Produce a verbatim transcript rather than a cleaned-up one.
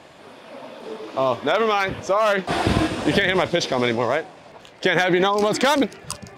Oh, never mind. Sorry. You can't hear my pitch come anymore, right? Can't have you knowing what's coming.